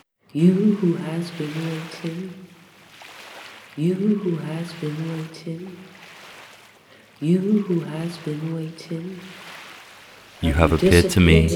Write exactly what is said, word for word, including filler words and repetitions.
You who has been waiting, you who has been waiting, you who has been waiting. You have appeared to me